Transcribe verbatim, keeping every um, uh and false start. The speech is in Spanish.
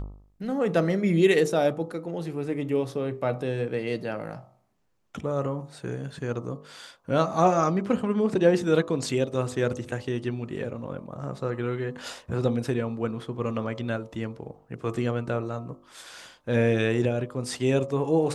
No, y también vivir esa época como si fuese que yo soy parte de, de ella, ¿verdad? Claro, sí, es cierto. A, a- a mí, por ejemplo, me gustaría visitar conciertos así de artistas que, que murieron o demás. O sea, creo que eso también sería un buen uso para una máquina del tiempo, hipotéticamente hablando. Eh, ir a ver conciertos o